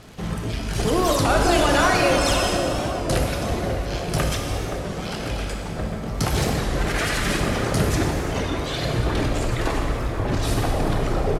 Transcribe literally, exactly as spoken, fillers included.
Ooh, ugly one are you?